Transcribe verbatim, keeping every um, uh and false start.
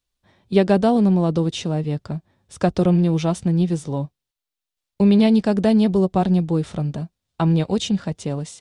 Я гадала на молодого человека, с которым мне ужасно не везло. У меня никогда не было парня-бойфренда, а мне очень хотелось.